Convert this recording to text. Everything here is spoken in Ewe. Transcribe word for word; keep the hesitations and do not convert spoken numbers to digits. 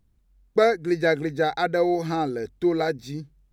Kpe glidzaglidza aɖewo hã le to la dzi.